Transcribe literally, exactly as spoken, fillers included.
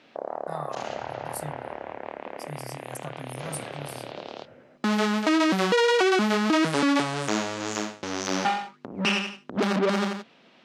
No, imposible. Sí, sí, sí, hasta peligroso incluso.